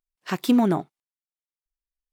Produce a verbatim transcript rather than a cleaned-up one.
履物。